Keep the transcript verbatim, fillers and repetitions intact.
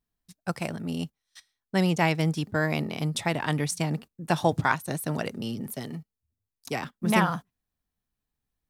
Okay, let me let me dive in deeper and and try to understand the whole process and what it means. And yeah, was in, Now,